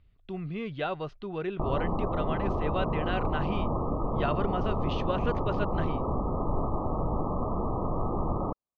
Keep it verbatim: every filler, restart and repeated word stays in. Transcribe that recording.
तुम्ही या वस्तूवरील वॉरंटीप्रमाणे सेवा देणार नाही यावर माझा विश्वासच बसत नाही.